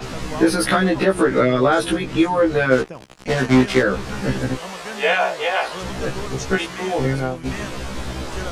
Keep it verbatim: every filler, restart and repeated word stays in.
This is kind of different. Uh, last week you were in the interview chair. Yeah, yeah. It's pretty cool, you know.